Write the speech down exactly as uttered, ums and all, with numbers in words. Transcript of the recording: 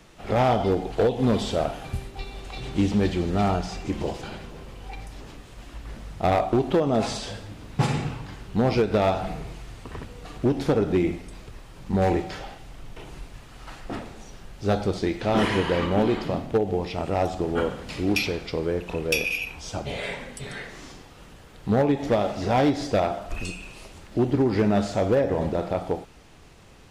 pravog odnosa između nas i Boga. A u to nas može da utvrdi molitva. Zato se i kaže da je molitva pobožan razgovor duše čovekove sa Bogom. Molitva zaista udružena sa verom, da tako